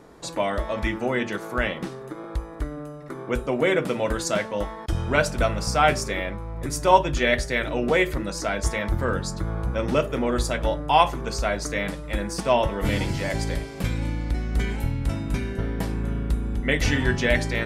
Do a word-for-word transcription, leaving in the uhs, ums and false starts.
bar of the Voyager frame, with the weight of the motorcycle rested on the side stand. Install the jack stand away from the side stand first, then lift the motorcycle off of the side stand and install the remaining jack stand. Make sure your jack stand